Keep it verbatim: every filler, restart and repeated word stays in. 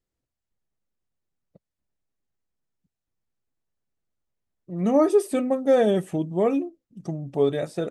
No, es este un manga de fútbol, como podría ser.